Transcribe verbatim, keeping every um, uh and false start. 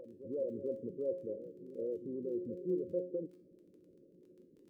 زياره من جهه متواصله في ولايه مسير.